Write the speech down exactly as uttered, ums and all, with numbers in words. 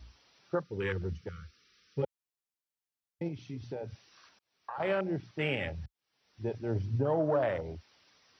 triple the average guy. But she said, I understand that there's no way